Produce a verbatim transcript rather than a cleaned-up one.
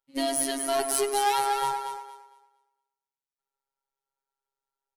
Das Maximum.